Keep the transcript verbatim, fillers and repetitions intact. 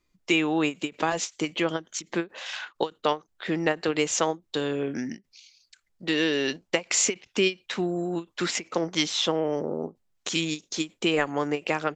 des hauts et des bas. C'était dur un petit peu, autant qu'une adolescente, de, de, d'accepter tout- toutes ces conditions qui, qui étaient à mon égard un